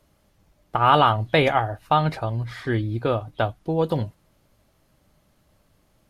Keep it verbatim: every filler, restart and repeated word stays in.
达朗贝尔方程是一个的波动。